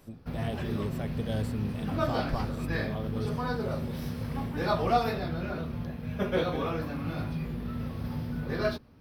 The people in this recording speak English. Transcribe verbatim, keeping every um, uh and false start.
that really affected us and, and our thought process through all of this. 내가 뭐라 그랬냐면은 내가 뭐라 그랬냐면은 내가